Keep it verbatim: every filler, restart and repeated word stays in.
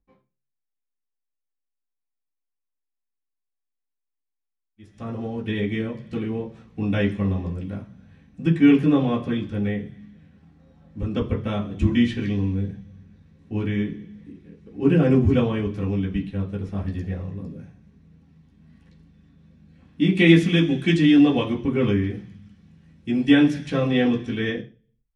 അടിസ്ഥാനമോ രേഖയോ തെളിവോ ഉണ്ടായിക്കൊള്ളണമെന്നില്ല. ഇത് കേൾക്കുന്ന മാത്രയിൽ തന്നെ ബന്ധപ്പെട്ട ജുഡീഷ്യറിയിൽ നിന്ന് ഒരു ഒരു അനുകൂലമായ ഉത്തരവും ലഭിക്കാത്തൊരു സാഹചര്യമാണുള്ളത്. ഈ കേസിൽ ബുക്ക് ചെയ്യുന്ന വകുപ്പുകൾ ഇന്ത്യൻ ശിക്ഷാ നിയമത്തിലെ